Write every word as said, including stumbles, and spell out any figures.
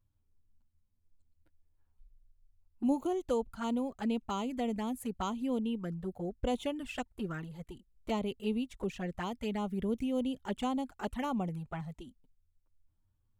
મુઘલ તોપખાનું અને પાયદળના સિપાહીઓની બંદૂકો પ્રચંડ શક્તિવાળી હતી, ત્યારે એવી જ કુશળતા તેના વિરોધીઓની અચાનક અથડામણની પણ હતી.